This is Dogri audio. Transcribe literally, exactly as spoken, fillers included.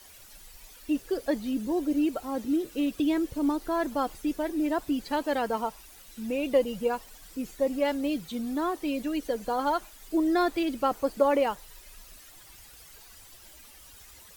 इक अजीबो-गरीब आदमी एटीऐम्म थमां घर बापसी पर मेरा पीछा करा दा हा। में डरी गेआ, इस करियै में जिन्ना तेज होई सकदा हा उन्ना तेज बापस दौड़ेआ।